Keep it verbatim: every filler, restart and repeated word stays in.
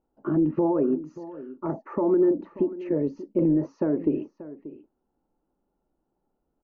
and voids are prominent features in the survey.